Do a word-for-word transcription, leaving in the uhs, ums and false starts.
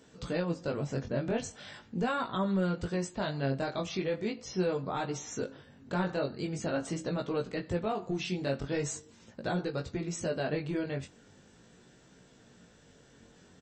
დღე ოცდაორ სექტემბერს და ამ დღესთან დაკავშირებით არის გარდა იმისა, რაც სისტემატურად კეთდება, გუშინ და დღეს ტარდება თბილისსა და რეგიონებში